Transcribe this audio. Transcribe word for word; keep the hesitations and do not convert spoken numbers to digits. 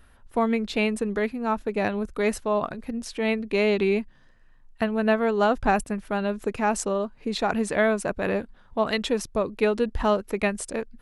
forming chains and breaking off again with graceful, unconstrained gaiety, and whenever love passed in front of the castle, he shot his arrows up at it, while interest spoke gilded pellets against it.